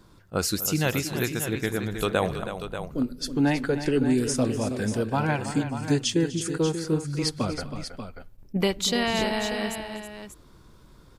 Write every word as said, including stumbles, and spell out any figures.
Susține riscul este să le pierdem întotdeauna. Spuneai că trebuie salvate. Întrebarea ar fi de ce riscă să dispară? De ce